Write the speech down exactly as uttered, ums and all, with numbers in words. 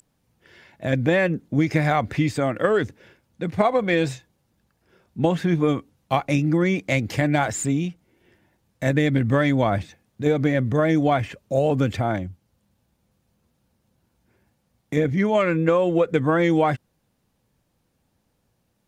and then we can have peace on earth. The problem is most people are angry and cannot see, and they have been brainwashed. They are being brainwashed all the time. If you want to know what the brainwash